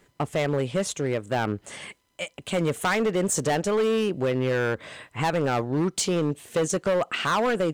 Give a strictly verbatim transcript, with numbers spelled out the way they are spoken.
a family history of them. Can you find it incidentally when you're having a routine physical? How are they